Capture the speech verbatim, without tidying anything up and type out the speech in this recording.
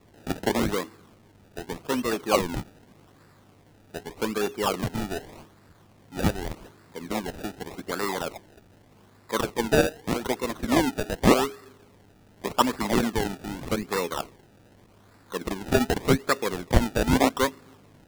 disponible desde el fondo de tu alma, desde el fondo de tu alma vivo y hablas con vivos sufres y te alegras, corresponder al reconocimiento total que estamos viviendo en tu ingente obra, contribución perfecta por el canto lírico